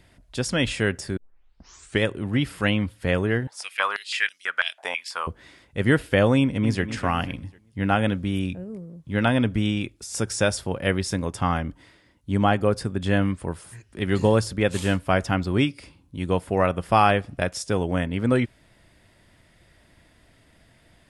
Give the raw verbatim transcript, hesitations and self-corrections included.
just make sure to fail, reframe failure. So failure shouldn't be a bad thing. So if you're failing, it means you're trying. You're not going to be, Ooh. you're not going to be successful every single time. You might go to the gym for, if your goal is to be at the gym five times a week, you go four out of the five, that's still a win. Even though you